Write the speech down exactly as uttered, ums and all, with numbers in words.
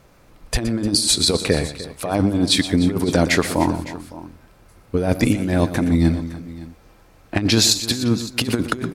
Ten minutes is okay. Five minutes you can live without your phone, without the email coming in. And just do give a good